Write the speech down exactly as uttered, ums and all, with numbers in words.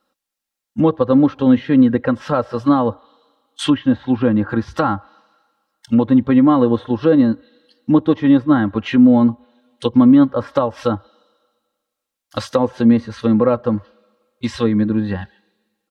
Вот потому, что он еще не до конца осознал сущность служения Христа. Вот и не понимал его служения. Мы точно не знаем, почему он в тот момент остался, остался вместе со своим братом и своими друзьями.